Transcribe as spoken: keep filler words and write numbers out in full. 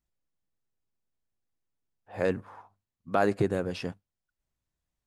حلو. بعد كده يا باشا.